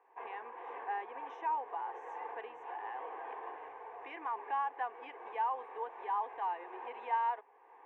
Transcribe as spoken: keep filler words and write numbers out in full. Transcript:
Ja viņš šaubās par izvēli, pirmām kārtām ir jāuzdot jautājumi, ir jārunā.